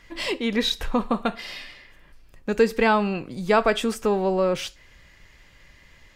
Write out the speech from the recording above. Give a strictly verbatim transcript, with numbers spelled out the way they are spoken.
Или что? Ну, то есть прям я почувствовала, что